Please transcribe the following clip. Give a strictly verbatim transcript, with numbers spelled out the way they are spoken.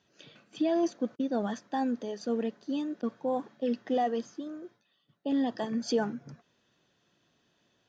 Se ha discutido bastante sobre quien tocó el clavecín en la canción.